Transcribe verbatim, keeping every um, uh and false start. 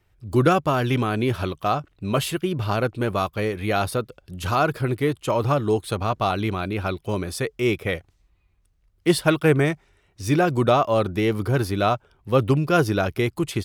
گڈا پارلیمانی حلقہ مشرقی بھارت میں واقع ریاست جھارکھنڈ کے چودہ لوک سبھا پارلیمانی حلقوں میں سے ایک ہے اس حلقہ میں ضلع گڈا اور دیوگھر ضلع و دمکا ضلع کے کچھ